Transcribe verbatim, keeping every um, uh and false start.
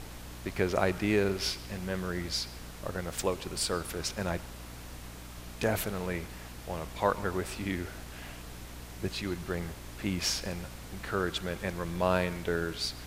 because ideas and memories are going to float to the surface, and I definitely want to partner with you that you would bring peace and encouragement and reminders